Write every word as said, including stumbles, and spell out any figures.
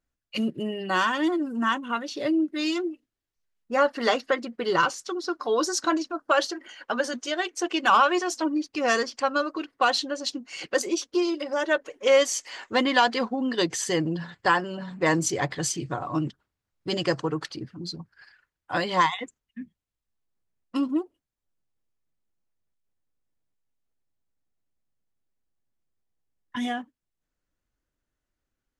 In, nein, nein, habe ich irgendwie. Ja, vielleicht, weil die Belastung so groß ist, kann ich mir vorstellen. Aber so direkt, so genau habe ich das noch nicht gehört. Ich kann mir aber gut vorstellen, dass es stimmt. Was ich gehört habe, ist, wenn die Leute hungrig sind, dann werden sie aggressiver und weniger produktiv und so. Aber ja, mhm, ah ja,